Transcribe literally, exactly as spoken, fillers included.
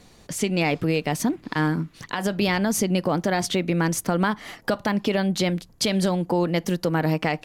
Sydney आइपुगेका छन्। आज बिहान सिडनीको अन्तर्राष्ट्रिय विमानस्थलमा कप्तान किरण जेम चेम्जोङको नेतृत्वमा रहेका